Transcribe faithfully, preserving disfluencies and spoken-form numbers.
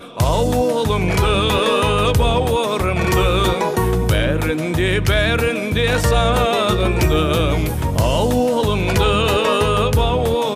Ауылымды, бауырымды, бәрінде, бәрінде сағындым.